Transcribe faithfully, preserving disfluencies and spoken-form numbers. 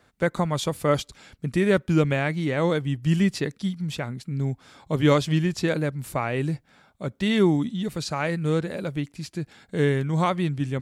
Hvad kommer så først? Men det, der bider mærke i, er jo, at vi er villige til at give dem chancen nu, og vi er også villige til at lade dem fejle. Og det er jo i og for sig noget af det allervigtigste. Øh, nu har vi en William